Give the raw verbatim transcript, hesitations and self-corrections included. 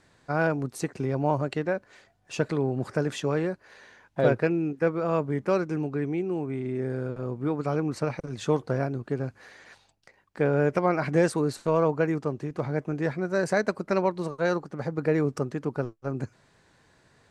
معاه موتوسيكل ياماها كده، شكله مختلف شوية. حلو. فكان ده بي- اه بيطارد المجرمين وبي... آه، وبيقبض عليهم لصالح الشرطة يعني وكده. ك- طبعا أحداث وإثارة وجري وتنطيط وحاجات من دي. احنا ده ساعتها كنت أنا برضو صغير وكنت بحب الجري والتنطيط والكلام ده.